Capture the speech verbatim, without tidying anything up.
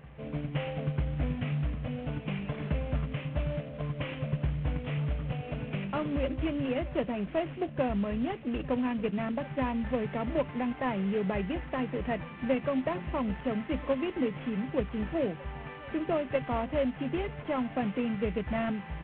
Ông Nguyễn Thiên Nghĩa trở thành Facebooker mới nhất bị Công an Việt Nam bắt giam với cáo buộc đăng tải nhiều bài viết sai sự thật về công tác phòng chống dịch cô vít mười chín của chính phủ. Chúng tôi sẽ có thêm chi tiết trong phần tin về Việt Nam.